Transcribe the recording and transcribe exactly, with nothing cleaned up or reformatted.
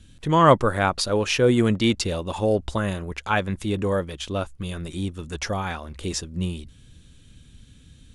Tomorrow, perhaps, I will show you in detail the whole plan which Ivan Feodorovitch left me on the eve of the trial in case of need.